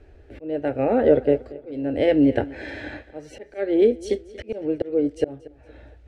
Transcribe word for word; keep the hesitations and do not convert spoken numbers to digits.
에다가 이렇게 긋고 있는 애입니다. 아주 색깔이 짙게 물들고 있죠.